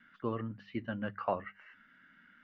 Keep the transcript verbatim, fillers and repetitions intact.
sgwrn sydd yn y corff.